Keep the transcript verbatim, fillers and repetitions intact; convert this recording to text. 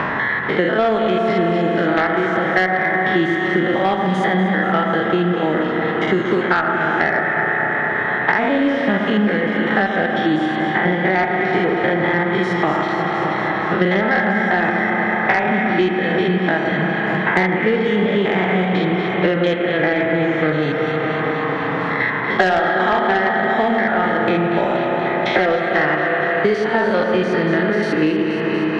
The goal is to move the largest fare piece to the bottom center of the beanboard to put out the fare. I use my finger to touch a piece and drag to an empty spot. Whenever I start, I can click the in button, and clicking the engine will make the right move for me. The top left corner of the beanboard shows that this puzzle is a number three.